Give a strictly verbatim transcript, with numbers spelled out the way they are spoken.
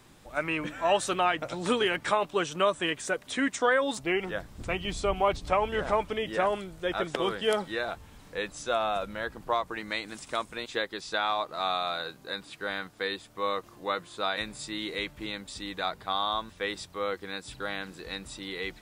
I mean, Austin and I literally accomplished nothing except two trails. Dude, yeah. Thank you so much. Tell them your yeah. company. Yeah. Tell them they can Absolutely. book you. Yeah. It's uh, American Property Maintenance Company. Check us out, uh, Instagram, Facebook, website, N C A P M C dot com. Facebook and Instagram's N C A P